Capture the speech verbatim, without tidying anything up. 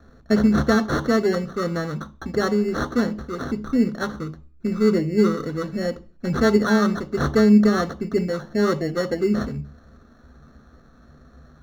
As he stopped struggling for a moment, he gathered his strength for a supreme effort. He heard a roar overhead, and saw the arms of the stone gods begin their horrible revolution.